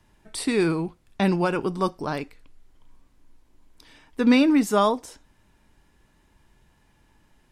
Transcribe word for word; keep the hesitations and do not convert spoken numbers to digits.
two and what it would look like. The main result